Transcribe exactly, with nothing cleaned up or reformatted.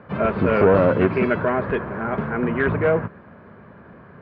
Uh, so uh, you came across it how, how many years ago?